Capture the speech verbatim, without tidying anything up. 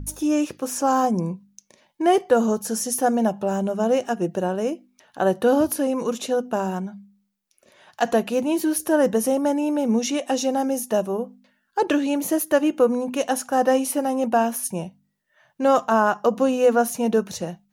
jejich poslání. Ne toho, co si sami naplánovali a vybrali, ale toho, co jim určil Pán. A tak jedni zůstali bezejmennými muži a ženami z davu a druhým se staví pomníky a skládají se na ně básně. No a obojí je vlastně dobře.